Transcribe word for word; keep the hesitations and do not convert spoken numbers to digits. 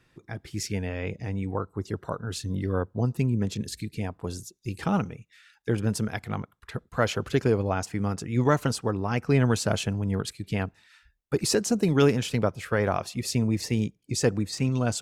at P C N A and you work with your partners in Europe, one thing you mentioned at S K U Camp was the economy. There's been some economic t- pressure, particularly over the last few months. You referenced we're likely in a recession when you were at S K U Camp, but you said something really interesting about the trade-offs. You've seen, we've seen, you said we've seen less